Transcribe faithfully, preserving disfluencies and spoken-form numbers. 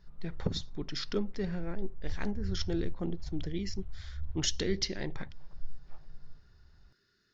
Der Postbote stürmte herein, rannte so schnell er konnte zum Tresen und stellte ein Paket.